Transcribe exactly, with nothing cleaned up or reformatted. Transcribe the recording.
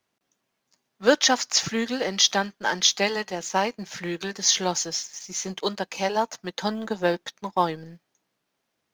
Wirtschaftsflügel entstanden anstelle der Seitenflügel des Schlosses, sie sind unterkellert mit tonnengewölbten Räumen.